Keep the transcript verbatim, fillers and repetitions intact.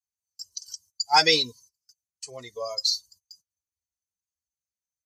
I mean, twenty bucks.